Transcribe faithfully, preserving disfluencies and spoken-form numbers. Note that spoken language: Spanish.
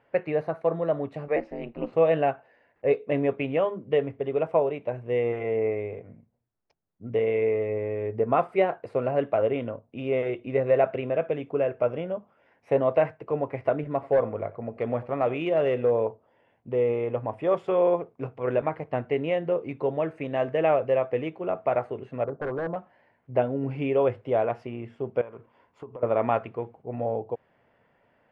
repetido esa fórmula muchas veces, incluso en la, eh, en mi opinión, de mis películas favoritas de, de, de mafia son las del Padrino. Y, eh, y desde la primera película del Padrino se nota este- como que esta misma fórmula, como que muestran la vida de los, de los mafiosos, los problemas que están teniendo y cómo al final de la, de la película, para solucionar el problema, dan un giro bestial así súper, súper dramático, como,